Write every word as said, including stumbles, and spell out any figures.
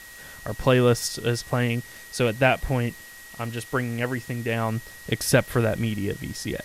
our playlist is playing. So at that point, I'm just bringing everything down except for that media V C A.